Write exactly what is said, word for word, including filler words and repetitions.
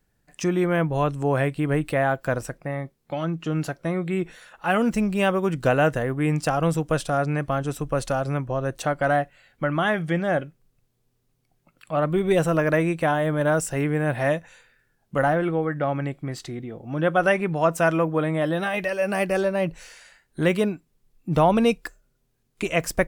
Actually में बहुत वो है कि भाई क्या कर सकते हैं, कौन चुन सकते हैं, क्योंकि आई डोंट थिंक कि यहाँ पे कुछ गलत है, क्योंकि इन चारों सुपरस्टार्स ने, पांचों सुपरस्टार्स ने बहुत अच्छा करा है। बट माय विनर, और अभी भी ऐसा लग रहा है कि क्या ये मेरा सही विनर है, but I will go with Dominik Mysterio. मुझे पता है कि बहुत सारे लोग बोलेंगे LA Knight LA Knight LA Knight, लेकिन डोमिनिक की एक्सपेक्ट